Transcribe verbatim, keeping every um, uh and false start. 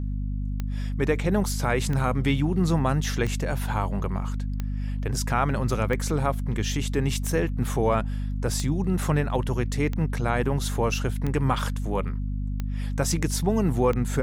Mit Erkennungszeichen haben wir Juden so manch schlechte Erfahrung gemacht. Denn es kam in unserer wechselhaften Geschichte nicht selten vor, dass Juden von den Autoritäten Kleidungsvorschriften gemacht wurden. Dass sie gezwungen wurden, für